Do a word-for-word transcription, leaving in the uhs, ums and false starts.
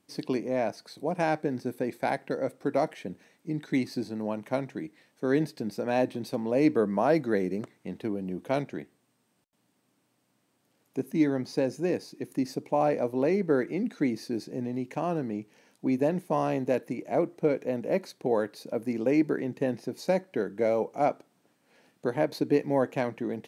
Basically asks, what happens if a factor of production increases in one country? For instance, imagine some labor migrating into a new country. The theorem says this: if the supply of labor increases in an economy, we then find that the output and exports of the labor-intensive sector go up. Perhaps a bit more counterintuitive.